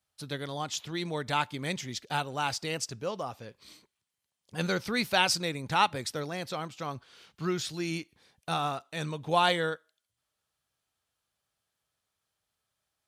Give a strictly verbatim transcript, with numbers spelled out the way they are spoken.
So they're going to launch three more documentaries out of Last Dance to build off it. And they're three fascinating topics. They're Lance Armstrong, Bruce Lee, uh, and McGuire.